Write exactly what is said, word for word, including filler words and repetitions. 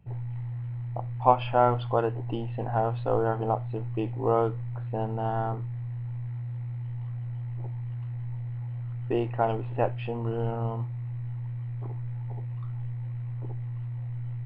a posh house, quite a decent house, so we're having lots of big rugs and um, big kind of reception room.